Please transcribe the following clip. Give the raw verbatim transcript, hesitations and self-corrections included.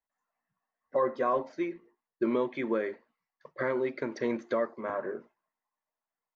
Our galaxy, the Milky Way, apparently contains dark matter.